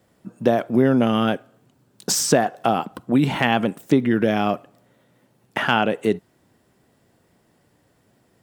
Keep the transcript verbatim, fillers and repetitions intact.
that we're not set up. We haven't figured out how to it.